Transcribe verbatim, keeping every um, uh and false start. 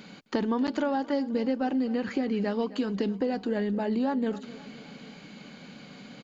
Termometro batek bere barne energiari dagokion tenperaturaren balioa neurtzen du.